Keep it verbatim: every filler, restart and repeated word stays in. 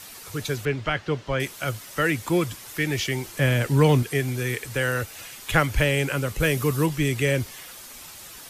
which has been backed up by a very good finishing uh, run in the, their campaign, and they're playing good rugby again.